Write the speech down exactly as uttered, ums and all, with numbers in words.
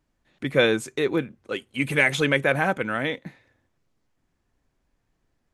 because it would like you can actually make that happen, right?